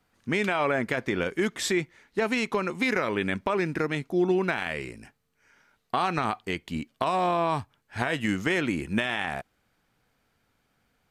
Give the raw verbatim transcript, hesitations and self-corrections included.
Minä olen kätilö yksi ja viikon virallinen palindromi kuuluu näin. Ana eki a, häjy veli nää.